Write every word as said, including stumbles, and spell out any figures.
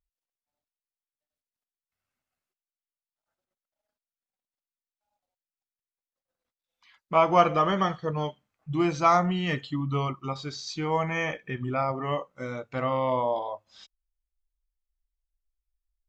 Ma guarda, a me mancano due esami e chiudo la sessione e mi lauro, eh, però